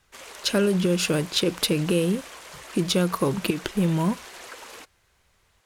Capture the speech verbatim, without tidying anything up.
calo Joshua Cheptegei ki Jacob Kiplimo.